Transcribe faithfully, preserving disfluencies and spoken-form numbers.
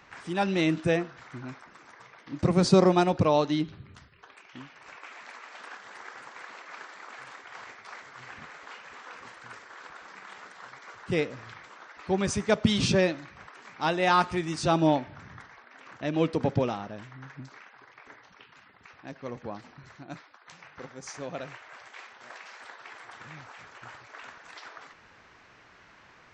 finalmente il professor Romano Prodi. Che, come si capisce, alle Acri, diciamo, è molto popolare. Eccolo qua, professore.